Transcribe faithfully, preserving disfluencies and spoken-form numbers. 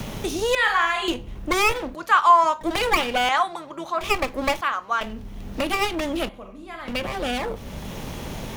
เฮียอะไรมึงกูจะออกกูไม่ไหวแล้วมึงดูเขาทำแบบกูมาสามวันไม่ได้มึงเหตุผลเฮียอะไรไม่ได้แล้ว